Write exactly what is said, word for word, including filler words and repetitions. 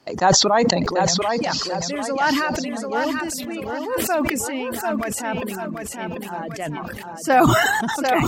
That's what I think. That's what I think. Yeah, that's there's a lot happening in the world this week. We're focusing on what's happening on what's happening in uh, Denmark. So, so